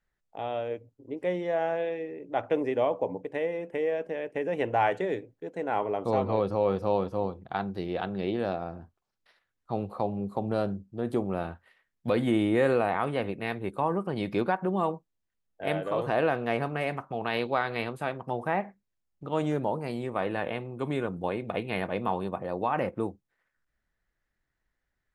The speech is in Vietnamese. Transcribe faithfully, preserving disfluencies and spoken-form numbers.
ờ, những cái ờ, đặc trưng gì đó của một cái thế thế thế, thế giới hiện đại chứ, cứ thế nào mà làm sao thôi mà. thôi thôi thôi thôi anh thì anh nghĩ là không không không nên, nói chung là bởi vì á, là áo dài Việt Nam thì có rất là nhiều kiểu cách đúng không? Em À, có đúng. thể là ngày hôm nay em mặc màu này, qua ngày hôm sau em mặc màu khác, coi như mỗi ngày như vậy là em giống như là mỗi bảy ngày là bảy màu, như vậy là quá đẹp luôn.